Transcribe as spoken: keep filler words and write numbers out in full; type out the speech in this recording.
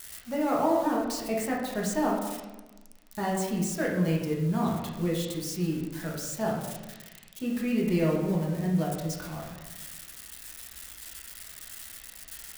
They are all out except herself. As he certainly did not wish to see herself, he greeted the old woman and left his car.